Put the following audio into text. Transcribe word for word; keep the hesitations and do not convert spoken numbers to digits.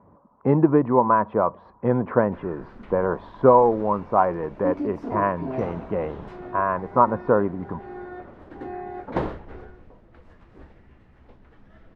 individual matchups in the trenches that are so one-sided that it can change games. And it's not necessarily that you can